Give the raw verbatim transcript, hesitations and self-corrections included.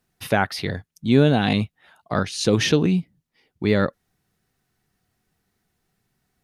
facts here. You and I are socially, we are